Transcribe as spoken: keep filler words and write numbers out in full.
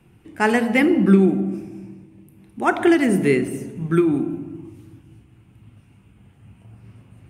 Color them blue. What color is this? Blue.